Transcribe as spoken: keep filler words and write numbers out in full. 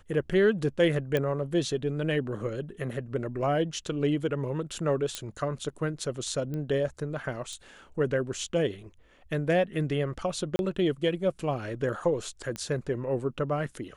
It appeared that they had been on a visit in the neighborhood, and had been obliged to leave at a moment's notice in consequence of a sudden death in the house where they were staying, and that in the impossibility of getting a fly, their hosts had sent them over to Byfield.